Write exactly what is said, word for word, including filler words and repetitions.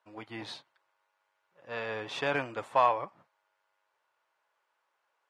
which is uh, sharing the power